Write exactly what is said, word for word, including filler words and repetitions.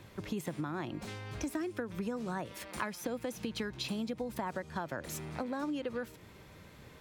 for peace of mind. Designed for real life, our sofas feature changeable fabric covers, allowing you to refresh